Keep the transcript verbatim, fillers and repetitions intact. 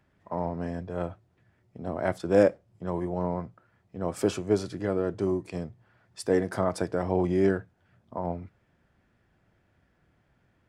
Um, and, uh, you know, after that, you know, we went on, you know, official visit together at Duke and stayed in contact that whole year. Um,